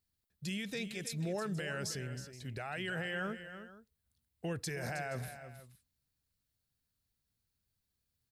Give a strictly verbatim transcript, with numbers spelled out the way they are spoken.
Do you think, Do you it's, think more it's embarrassing more embarrassing to dye to your dye hair, hair or to or have, to have